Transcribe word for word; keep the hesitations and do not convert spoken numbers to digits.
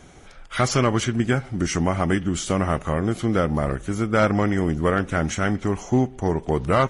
خسته نباشید میگم به شما همه دوستان و همکارانتون در مراکز درمانی. امیدوارم که همیشه همینطور خوب، پرقدرت